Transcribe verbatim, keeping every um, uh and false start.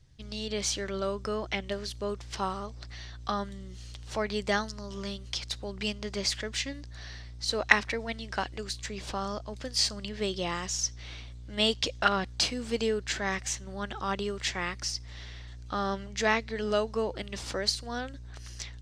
you need is your logo and those both files. Um, for the download link, it will be in the description. So after when you got those three files, open Sony Vegas, make uh, two video tracks and one audio tracks. Um, drag your logo in the first one,